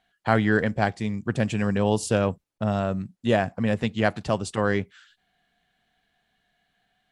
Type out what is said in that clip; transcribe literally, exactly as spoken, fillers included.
how you're impacting retention and renewals. So um, yeah, I mean, I think you have to tell the story